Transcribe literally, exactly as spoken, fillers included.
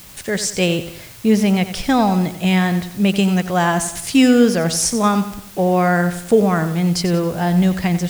state using a kiln and making the glass fuse or slump or form into uh, new kinds of